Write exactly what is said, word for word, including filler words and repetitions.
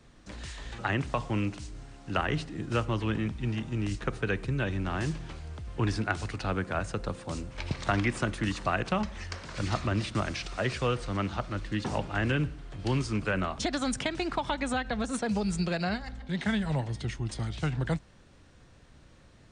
Einfach und leicht, sag mal so, in, in, die, in die Köpfe der Kinder hinein. Und die sind einfach total begeistert davon. Dann geht es natürlich weiter. Dann hat man nicht nur ein Streichholz, sondern man hat natürlich auch einen Bunsenbrenner. Ich hätte sonst Campingkocher gesagt, aber es ist ein Bunsenbrenner. Den kann ich auch noch aus der Schulzeit. Ich habe ich mal ganz